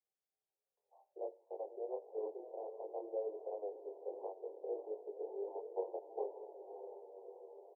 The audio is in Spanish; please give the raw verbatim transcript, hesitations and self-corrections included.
Las operaciones geológicas han cambiado ligeramente esta imagen, pero es lo que teníamos por respuesta.